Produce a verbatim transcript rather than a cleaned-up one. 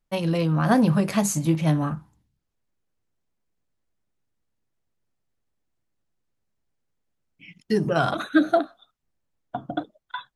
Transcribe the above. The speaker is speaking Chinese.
那一类吗？那你会看喜剧片吗？是的，